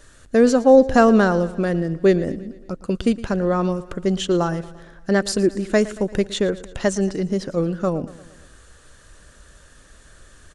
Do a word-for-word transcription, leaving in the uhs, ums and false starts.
There is a whole pell-mell of men and women, a complete panorama of provincial life, an absolutely faithful picture of the peasant in his own home.